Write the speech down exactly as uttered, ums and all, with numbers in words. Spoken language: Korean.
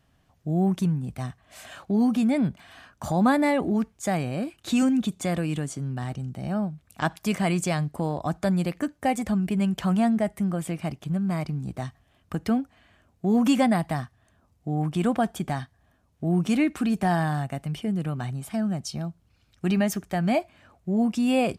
오기입니다. 오기는 거만할 오자에 기운 기자로 이루어진 말인데요. 앞뒤 가리지 않고 어떤 일에 끝까지 덤비는 경향 같은 것을 가리키는 말입니다. 보통 오기가 나다, 오기로 버티다, 오기를 부리다 같은 표현으로 많이 사용하지요. 우리말 속담에 오기에